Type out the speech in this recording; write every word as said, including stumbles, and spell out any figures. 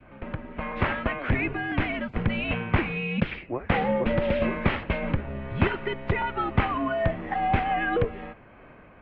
What? What?